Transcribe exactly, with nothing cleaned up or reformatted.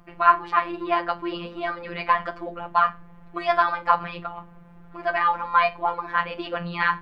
ว่าผู้ชายเฮียกับผู้หญิงเฮียมันอยู่ในการกระทุกแล้วปะมึงจะต้องมันกลับมาอีกเหรอมึงจะไปเอาทำไมกูว่ามึงหาได้ดีกว่านี้นะ